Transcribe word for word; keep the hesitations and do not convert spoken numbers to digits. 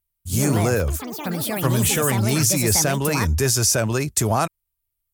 You live. From ensuring, from ensuring easy assembly and disassembly to on